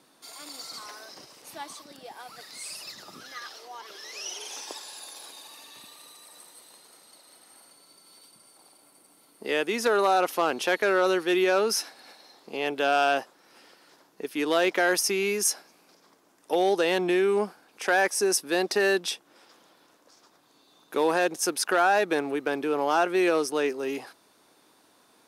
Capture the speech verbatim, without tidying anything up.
any car, especially if it's not waterproof. Yeah, these are a lot of fun. Check out our other videos, and uh, if you like R Cs, old and new, Traxxas, vintage, go ahead and subscribe, and we've been doing a lot of videos lately.